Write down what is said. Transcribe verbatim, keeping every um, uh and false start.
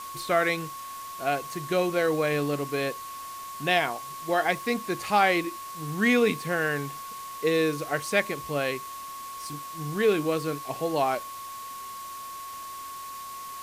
starting uh, to go their way a little bit. Now, where I think the tide really turned is our second play. Really wasn't a whole lot